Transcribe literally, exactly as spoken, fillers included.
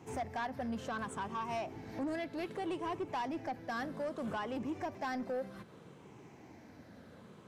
सरकार पर निशाना साधा है। उन्होंने ट्वीट कर लिखा कि ताली कप्तान को तो गाली भी कप्तान को।